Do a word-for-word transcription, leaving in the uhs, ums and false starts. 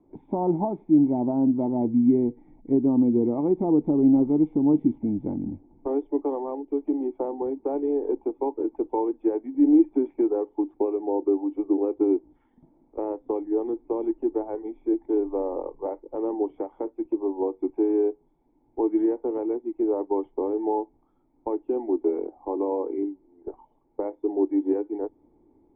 سالهاست این روند و رویه ادامه داره. آقای طباطبایی نظر شما چیست تو این زمینه؟ خواهش میکنم. همونطور که میفرمایید بله این اتفاق اتفاق جدیدی نیستش که در فوتبال ما به وجود اومده و سالیان سالی که به همین شکل و قطعا مشخصه که به واسطه مدیریت غلطی که در باشگاه‌های ما حاکم بوده. حالا این بحث مدیریت این است